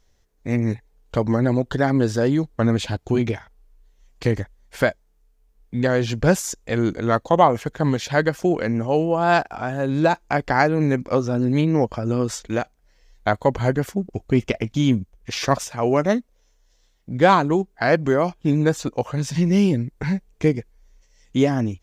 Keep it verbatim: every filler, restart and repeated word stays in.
مم. طب ما انا ممكن اعمل زيه وانا مش هتوجع كده. ف مش بس ال- العقاب على فكرة مش هدفه ان هو آه، لا تعالوا نبقى ظالمين وخلاص، لا. العقاب هدفه اوكي تأديب الشخص اولا، جعله عبرة للناس الاخرى ذهنيا كده. يعني